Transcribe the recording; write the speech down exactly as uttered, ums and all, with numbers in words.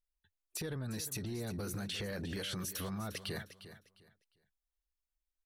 Термин «истерия» обозначает бешенство матки.